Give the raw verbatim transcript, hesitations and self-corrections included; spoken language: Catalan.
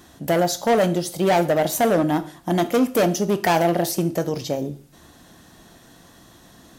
de l'Escola Industrial de Barcelona, en aquell temps ubicada al recinte d'Urgell.